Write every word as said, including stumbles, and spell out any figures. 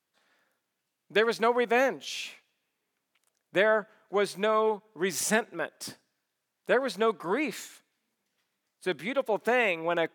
There was no revenge. There was no resentment. There was no grief. It's a beautiful thing when a